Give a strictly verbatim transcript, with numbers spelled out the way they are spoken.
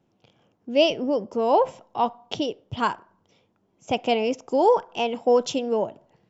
Redwood Grove Orchid Park Secondary School and Ho Ching Road